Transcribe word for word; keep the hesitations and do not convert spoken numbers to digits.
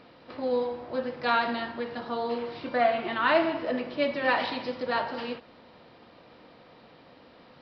pool with a gardener, with the whole shebang, and I was, and the kids are actually just about to leave.